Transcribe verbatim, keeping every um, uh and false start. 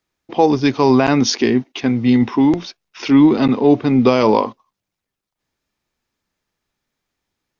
Political landscape can be improved through an open dialogue.